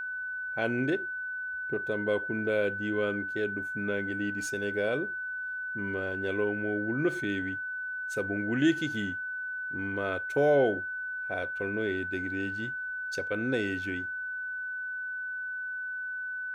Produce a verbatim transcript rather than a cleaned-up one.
hande to Tambacounda diwan keddo funnaange leydi Sénégal ma nyalomo wulno feewi sabu nguliki ma tow ha tolno e degreji capanna e joyi